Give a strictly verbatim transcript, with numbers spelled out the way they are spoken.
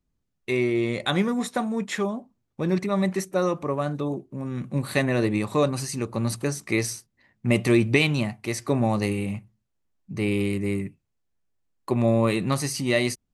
Eh, a mí me gusta mucho, bueno, últimamente he estado probando un, un género de videojuego, no sé si lo conozcas, que es Metroidvania, que es como de, de, de, como, eh, no sé si hay